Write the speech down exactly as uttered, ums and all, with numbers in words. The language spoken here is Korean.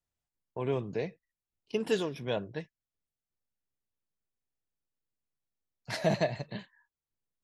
어려운데? 힌트 좀 주면 안 돼?